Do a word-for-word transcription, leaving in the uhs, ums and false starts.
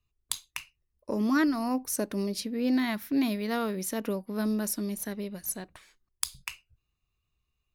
Omwana owookusatu mu kibiina yafuna ebirabo bisatu okuva mu basomesa be basatu.